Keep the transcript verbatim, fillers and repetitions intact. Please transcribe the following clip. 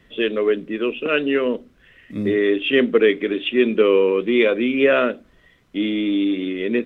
Hace noventa y dos años, mm. eh, siempre creciendo día a día, y en